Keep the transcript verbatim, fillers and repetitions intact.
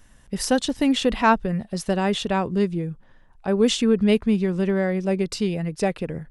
If such a thing should happen as that I should outlive you, I wish you would make me your literary legatee and executor.